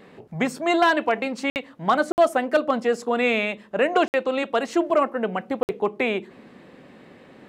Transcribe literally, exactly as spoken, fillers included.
బిస్మిల్లాని పఠించి మనసులో సంకల్పం చేసుకొని రెండు చేతుల్ని పరిశుభ్రమైనటువంటి మట్టిపై కొట్టి